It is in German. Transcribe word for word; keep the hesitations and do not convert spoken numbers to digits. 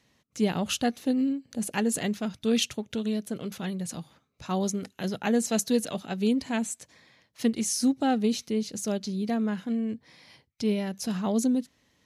die ja auch stattfinden, dass alles einfach durchstrukturiert sind und vor allem, dass auch Pausen, also alles, was du jetzt auch erwähnt hast, finde ich super wichtig. Es sollte jeder machen, der zu Hause mit